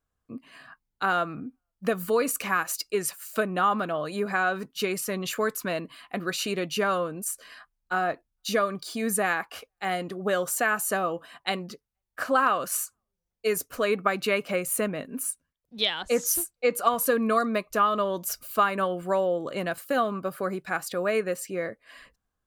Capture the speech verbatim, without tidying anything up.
Um, the voice cast is phenomenal. You have Jason Schwartzman and Rashida Jones, uh, Joan Cusack and Will Sasso, and Klaus is played by J K. Simmons. Yes. It's it's also Norm Macdonald's final role in a film before he passed away this year.